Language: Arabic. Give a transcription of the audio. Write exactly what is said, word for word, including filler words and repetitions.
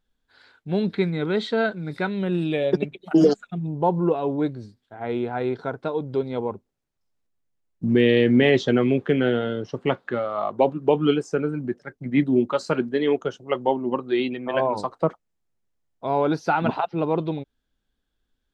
ممكن يا باشا نكمل، نجيب معانا مثلا بابلو او ويجز، هي هيخرتقوا الدنيا برضه. م- ماشي، انا ممكن اشوف لك آه، بابلو بابلو لسه نازل بتراك جديد ومكسر الدنيا، ممكن اشوف لك بابلو برضو ايه يلم لك ناس اه اكتر. اه، هو لسه عامل حفله برضه من